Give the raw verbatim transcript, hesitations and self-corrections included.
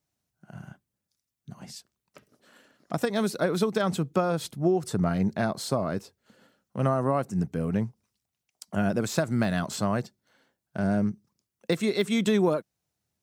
Uh, nice. I think it was, it was all down to a burst water main outside when I arrived in the building. Uh, there were seven men outside. Um, if you if you do work